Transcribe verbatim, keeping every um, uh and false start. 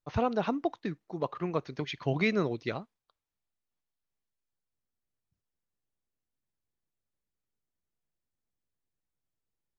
사람들 한복도 입고 막 그런 것 같은데 혹시 거기는 어디야?